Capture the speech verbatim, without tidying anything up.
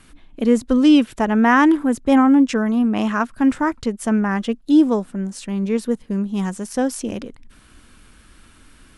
It is believed that a man who has been on a journey may have contracted some magic evil from the strangers with whom he has associated.